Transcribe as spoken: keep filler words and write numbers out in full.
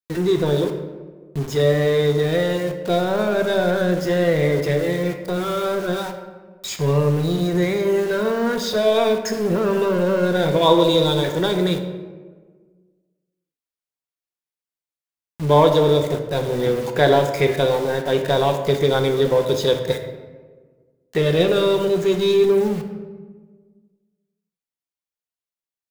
हिंदी था जो जय जयकार जय जयकार स्वामी देना साथ हमारा। बाहुबली का गाना है, सुना कि नहीं? बहुत जबरदस्त लगता है मुझे। कैलाश खेर का गाना है भाई, कैलाश खेर के गाने मुझे बहुत अच्छे लगते हैं। तेरे नाम से जी लूं